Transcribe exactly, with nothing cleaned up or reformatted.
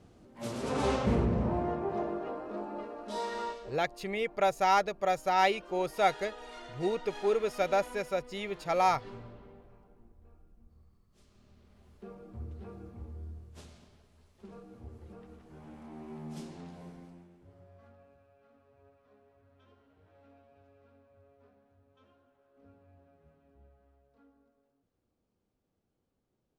लक्ष्मी प्रसाद प्रसाइ कोषक भूतपूर्व सदस्य सचिव छलाह।